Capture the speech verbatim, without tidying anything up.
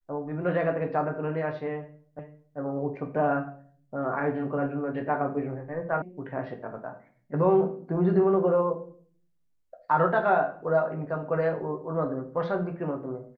এবং বিভিন্ন জায়গা থেকে চাঁদা তুলে নিয়ে আসে এবং উৎসবটা আহ, আয়োজন করার জন্য যে টাকা প্রয়োজন হয় তা উঠে আসে টাকাটা। এবং তুমি যদি মনে করো আরো টাকা ওরা ইনকাম করে ও- ওর মাধ্যমে প্রসাদ বিক্রির মাধ্যমে।